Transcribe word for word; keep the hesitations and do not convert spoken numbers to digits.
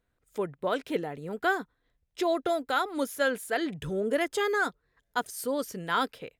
Fit بال کھلاڑیوں کا چوٹوں کا مسلسل ڈھونگ رچانا افسوسناک ہے۔